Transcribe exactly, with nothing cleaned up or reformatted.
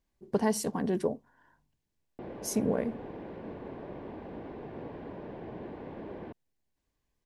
不太喜欢这种行为。